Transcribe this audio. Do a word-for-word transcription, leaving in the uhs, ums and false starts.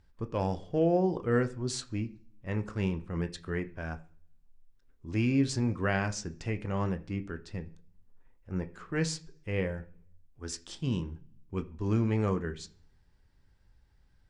But the whole earth was sweet and clean from its great bath. Leaves and grass had taken on a deeper tint, and the crisp air was keen with blooming odors.